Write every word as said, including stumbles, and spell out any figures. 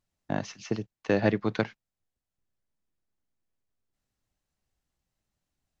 آه، سلسلة هاري بوتر.